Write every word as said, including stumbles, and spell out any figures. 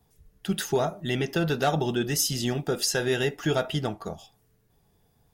Toutefois, les méthodes d'arbre de décision peuvent s'avérer plus rapides encore.